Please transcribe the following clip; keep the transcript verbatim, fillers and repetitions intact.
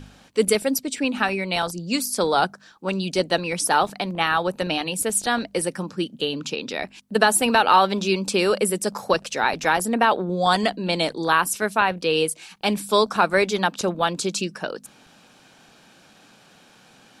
The difference between how your nails used to look when you did them yourself and now with the Mani system is a complete game changer. The best thing about Olive and June too is it's a quick dry. Dries in about one minute, lasts for five days, and full coverage in up to one to two coats.